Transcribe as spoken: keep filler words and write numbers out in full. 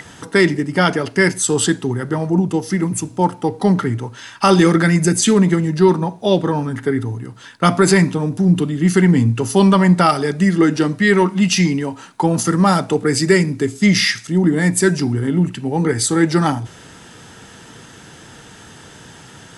sportelli dedicati al terzo settore. Abbiamo voluto offrire un supporto concreto alle organizzazioni che ogni giorno operano nel territorio. Rappresentano un punto di riferimento fondamentale, a dirlo è Giampiero Licinio, confermato presidente F I S C Friuli Venezia Giulia nell'ultimo congresso regionale.